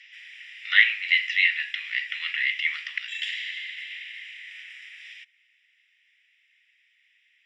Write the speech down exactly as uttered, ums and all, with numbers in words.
nine million three hundred two and two hundred eighty-one dollars.